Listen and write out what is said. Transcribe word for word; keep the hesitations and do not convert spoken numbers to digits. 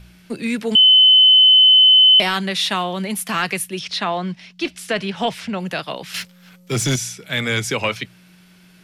Übung, Ferne schauen, ins Tageslicht schauen. Gibt es da die Hoffnung darauf? Das ist eine sehr häufig